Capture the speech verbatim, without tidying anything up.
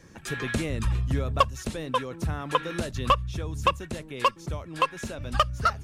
To begin, you're about to spend your time with a legend. Shows since a decade, starting with a seven. Stats